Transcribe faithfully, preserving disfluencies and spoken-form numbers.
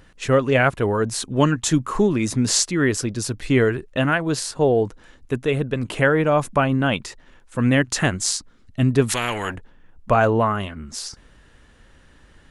Shortly afterwards, one or two coolies mysteriously disappeared, and I was told that they had been carried off by night from their tents and devoured by lions.